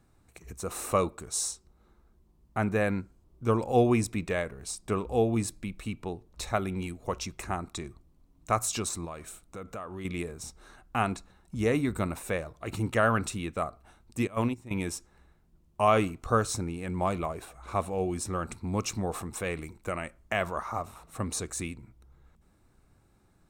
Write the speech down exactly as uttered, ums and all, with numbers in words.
It's a focus. And then there'll always be doubters. There'll always be people telling you what you can't do. That's just life. That that really is. And yeah, you're going to fail. I can guarantee you that. The only thing is, I personally in my life have always learned much more from failing than I ever have from succeeding.